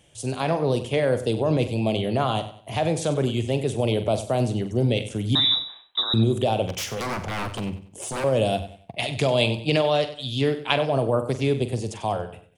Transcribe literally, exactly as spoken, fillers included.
And I don't really care if they were making money or not. Having somebody you think is one of your best friends and your roommate for years moved out of a trailer park in Florida going, you know what, you're I don't want to work with you because it's hard.